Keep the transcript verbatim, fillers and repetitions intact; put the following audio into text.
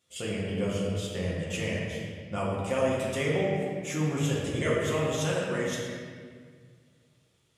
saying he doesn't stand a chance. Now, with Kelly at the table, Schumer said the Arizona Senate race